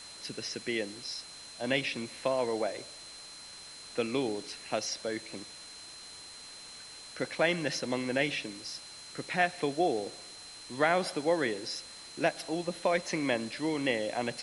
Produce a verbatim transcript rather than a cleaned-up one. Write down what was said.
to the Sabaeans, a nation far away, "The Lord has spoken. Proclaim this among the nations. Prepare for war. Rouse the warriors. Let all the fighting men draw near and